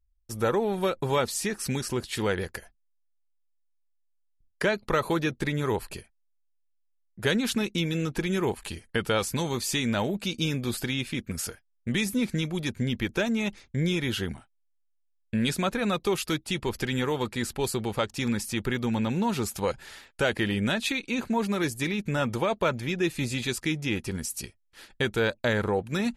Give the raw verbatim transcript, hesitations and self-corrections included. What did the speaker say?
здорового во всех смыслах человека. Как проходят тренировки? Конечно, именно тренировки – это основа всей науки и индустрии фитнеса. Без них не будет ни питания, ни режима. Несмотря на то, что типов тренировок и способов активности придумано множество, так или иначе их можно разделить на два подвида физической деятельности. Это аэробные